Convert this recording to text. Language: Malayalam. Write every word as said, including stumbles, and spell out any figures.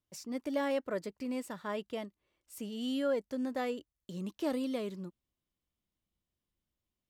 പ്രശ്നത്തിലായ പ്രോജക്ടിനെ സഹായിക്കാൻ സി. ഇ. ഒ എത്തുന്നതായി എനിക്കറിയില്ലായിരുന്നു.